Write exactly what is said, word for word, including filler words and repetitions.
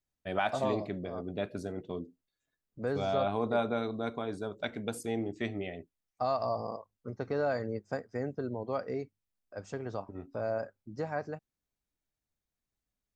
ما يبعتش لينك اه ب- اه بداتا زي ما انت قلت. بالظبط فهو ده كده. ده ده كويس، ده بتاكد بس ايه من فهمي يعني. اه اه آه. انت كده يعني فا- فهمت الموضوع ايه بشكل صح. مم. فدي الحاجات اللي